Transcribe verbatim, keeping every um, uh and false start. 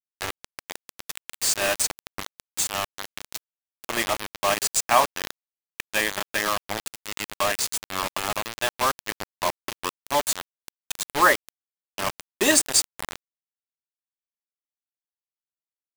sets, some the other devices out there. They are, they are multimedia devices that are allowed on the network. It will probably work also. It's great. Now, business